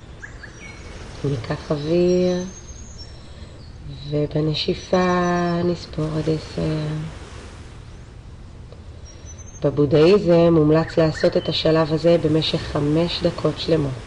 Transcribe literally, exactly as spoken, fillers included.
ניקח אוויר, ובנשיפה נספור עד עשר. בבודהיזם מומלץ לעשות את השלב הזה במשך חמש דקות שלמות.